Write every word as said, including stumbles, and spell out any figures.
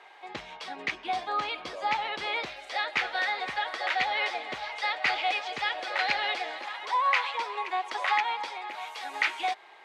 Come together, we deserve it. Stop the violence, stop the burden. Stop the hatred, stop the murder. We're all human, that's for certain. Come together.